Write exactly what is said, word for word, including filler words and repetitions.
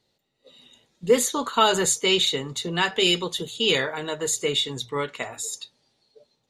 This will cause a station to not be able to hear another station's broadcast.